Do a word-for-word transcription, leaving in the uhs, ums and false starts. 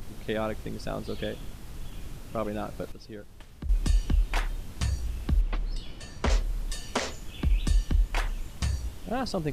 chaotic thing sounds okay. Probably not, but let's hear it. Ah, something